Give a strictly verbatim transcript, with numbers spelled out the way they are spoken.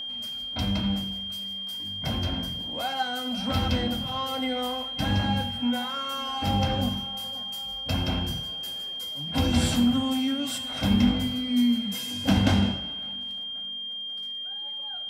Well, I'm drumming on your head now. But it's no use screaming.